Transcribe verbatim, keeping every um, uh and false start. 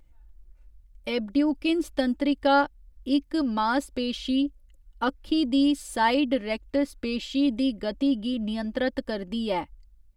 Abducens तंत्रिका इक मासपेशी, अक्खी दी साइड रेक्टस पेशी दी गति गी नियंत्रत करदी ऐ।